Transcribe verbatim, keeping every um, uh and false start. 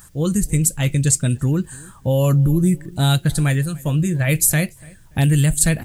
All these things I can just control or do the uh, customization from the right side, and the left side